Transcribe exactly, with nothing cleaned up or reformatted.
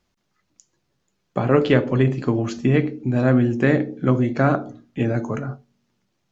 Parrokia politiko guztiek darabilte logika hedakorra.